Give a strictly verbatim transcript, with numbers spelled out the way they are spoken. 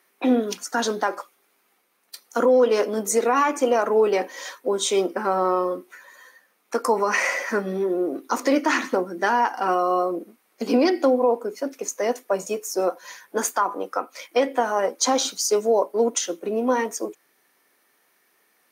скажем так, роли надзирателя, роли очень э, такого э, авторитарного, да, э, элемента урока и все-таки встает в позицию наставника. Это чаще всего лучше принимается